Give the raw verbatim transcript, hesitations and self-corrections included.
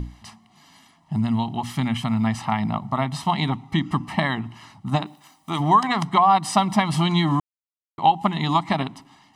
And then we'll, we'll finish on a nice high note. But I just want you to be prepared that the Word of God, sometimes when you open it, you look at it,